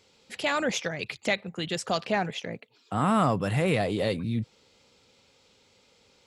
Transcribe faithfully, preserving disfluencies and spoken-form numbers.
Counter-Strike, technically just called Counter-Strike. Oh, but hey, I, I, you